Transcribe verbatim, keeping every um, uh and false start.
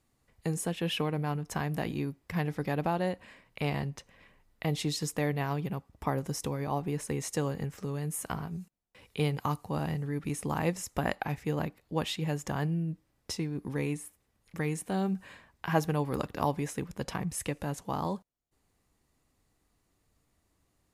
in such a short amount of time that you kind of forget about it. And and she's just there now, you know, part of the story obviously is still an influence um, in Aqua and Ruby's lives, but I feel like what she has done to raise raise them has been overlooked, obviously with the time skip as well.